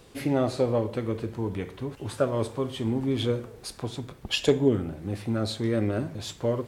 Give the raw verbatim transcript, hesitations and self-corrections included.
finansował tego typu obiektów. Ustawa o sporcie mówi, że w sposób szczególny my finansujemy sport